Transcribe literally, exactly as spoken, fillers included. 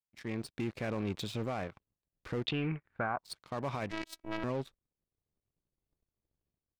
nutrients beef cattle need to survive: protein, fats, carbohydrates, minerals,